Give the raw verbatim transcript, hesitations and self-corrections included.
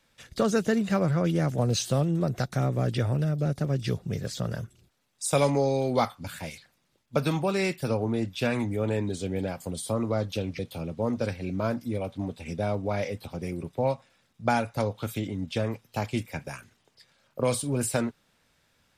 تازه ترین خبرهای افغانستان، منطقه و جهان به توجه می‌رسانم. سلام و وقت بخیر. به دنبال تداوم جنگ میان نظامیان افغانستان و جنگجویان طالبان در هلمند، ایالات متحده و اتحادیه اروپا بر توقف این جنگ تاکید کردند. راس ویلسون